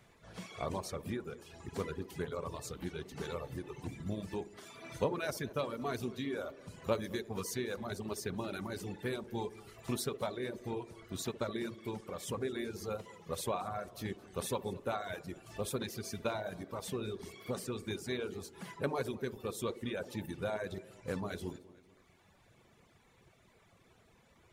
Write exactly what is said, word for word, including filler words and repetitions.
a nossa vida. E quando a gente melhora a nossa vida, a gente melhora a vida do mundo. Vamos nessa então, é mais um dia para viver com você, é mais uma semana, é mais um tempo para o seu talento, para o seu talento, para a sua beleza, para a sua arte, para a sua vontade, para a sua necessidade, para os seus desejos. É mais um tempo para a sua criatividade, é mais um